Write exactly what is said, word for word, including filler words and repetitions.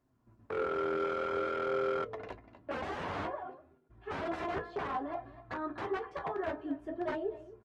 Hi, my name's Charlotte. Um, I'd like to order a pizza, please.